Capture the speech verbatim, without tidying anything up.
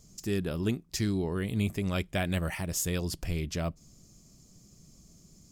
did a link to or anything like that, never had a sales page up.